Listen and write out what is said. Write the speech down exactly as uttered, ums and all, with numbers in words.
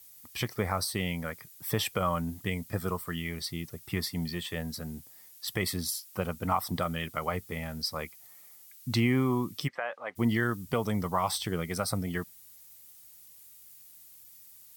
particularly how seeing like Fishbone being pivotal for you to see like P O C musicians and spaces that have been often dominated by white bands. Like, do you keep that, like when you're building the roster, like, is that something you're